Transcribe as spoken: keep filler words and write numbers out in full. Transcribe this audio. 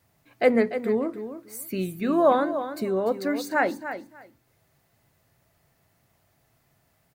En el tour See You on the Other Side.